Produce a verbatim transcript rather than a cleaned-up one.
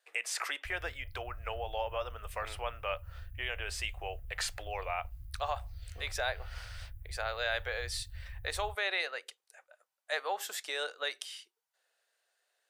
it's creepier that you don't know a lot about them in the first mm. one, but if you're going to do a sequel, explore that. Oh, exactly. Exactly, I but it's, it's all very, like, it also scale, like,